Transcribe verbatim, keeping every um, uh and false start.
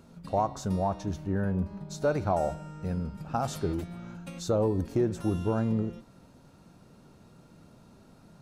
clocks and watches during study hall in high school. So the kids would bring